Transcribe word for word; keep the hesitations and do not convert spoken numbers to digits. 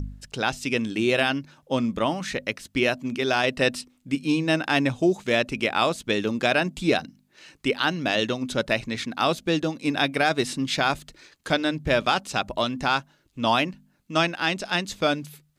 klassischen Lehrern und Brancheexperten geleitet, die ihnen eine hochwertige Ausbildung garantieren. Die Anmeldung zur technischen Ausbildung in Agrarwissenschaft können per WhatsApp unter neun neun eins eins fünf